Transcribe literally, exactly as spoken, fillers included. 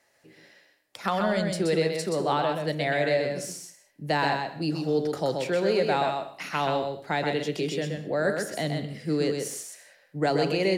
counterintuitive to a lot of the narratives that we hold culturally about how private education works and who it's relegated